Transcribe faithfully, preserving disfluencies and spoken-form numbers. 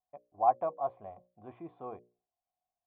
वांटप आसलें जशी सोय